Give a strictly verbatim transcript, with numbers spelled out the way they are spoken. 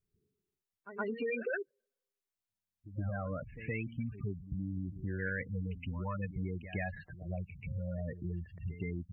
Are you doing good? Well, uh, thank you for being here, and if you want to be a guest like Tara is today,